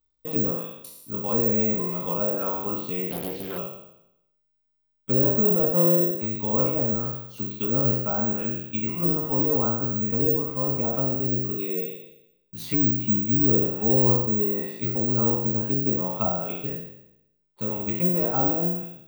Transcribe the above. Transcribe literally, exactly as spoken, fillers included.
lo podía ver, porque me acordaba de Dragon Ball Z, qué sé yo. Pero después lo empecé a ver en coreano, subtitulado en español, y te juro que no podía aguantar. Le pedí por favor que apague el tele porque sí, el chillido de las voces, es como una voz que está siempre enojada, ¿viste? O sea, como que siempre hablan